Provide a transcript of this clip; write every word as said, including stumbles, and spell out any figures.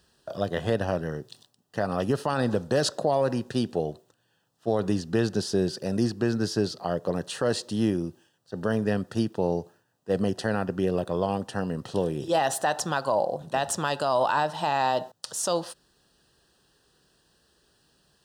like a headhunter, kind of like you're finding the best quality people for these businesses, and these businesses are going to trust you to bring them people that may turn out to be like a long-term employee. Yes, that's my goal. That's my goal. I've had so